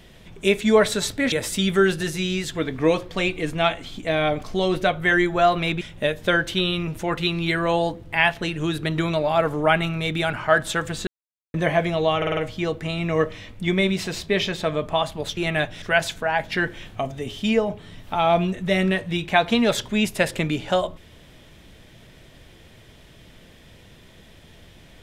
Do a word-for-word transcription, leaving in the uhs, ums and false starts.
If you are suspicious of Seaver's disease, where the growth plate is not uh, closed up very well, maybe a thirteen, fourteen year old athlete who's been doing a lot of running, maybe on hard surfaces, and they're having a lot of heel pain, or you may be suspicious of a possible in a stress fracture of the heel, um, then the calcaneal squeeze test can be helpful.